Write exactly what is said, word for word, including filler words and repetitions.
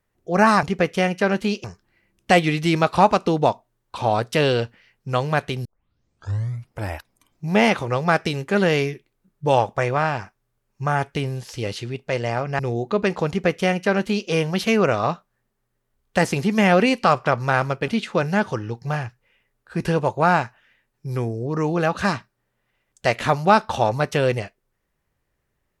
ร่างที่ไปแจ้งเจ้าหน้าที่แต่อยู่ดีๆมาเคาะประตูบอกขอเจอน้องมาร์ตินแปลกแม่ของน้องมาร์ตินก็เลยบอกไปว่ามาร์ตินเสียชีวิตไปแล้วนะหนูก็เป็นคนที่ไปแจ้งเจ้าหน้าที่เองไม่ใช่เหรอแต่สิ่งที่แมรี่ตอบกลับมามันเป็นที่ชวนหน้าขนลุกมากคือเธอบอกว่าหนูรู้แล้วค่ะแต่คำว่าขอมาเจอเนี่ย